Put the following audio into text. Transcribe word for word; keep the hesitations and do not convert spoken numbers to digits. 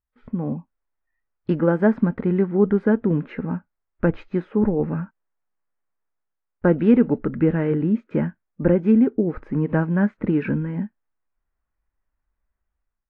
сну, и глаза смотрели в воду задумчиво, почти сурово. По берегу, подбирая листья, бродили овцы, недавно остриженные.